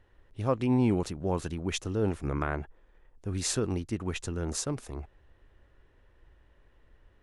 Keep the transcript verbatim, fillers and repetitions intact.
He hardly knew what it was that he wished to learn from the man, though he certainly did wish to learn something.